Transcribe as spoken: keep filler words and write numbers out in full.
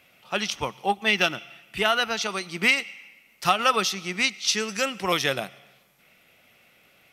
Haliçport, Ok Meydanı, Piyadepaşa gibi, Tarlabaşı gibi çılgın projeler.